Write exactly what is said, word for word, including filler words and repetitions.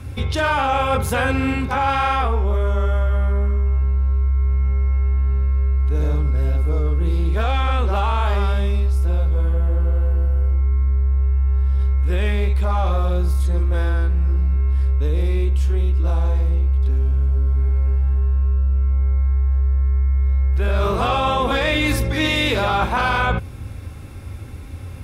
Jobs and power, they'll never realize the hurt they cause to men they treat like dirt. They'll always be a happy